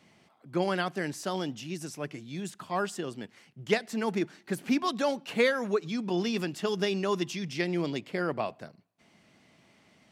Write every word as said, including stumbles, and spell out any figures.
going out there and selling Jesus like a used car salesman. Get to know people, because people don't care what you believe until they know that you genuinely care about them.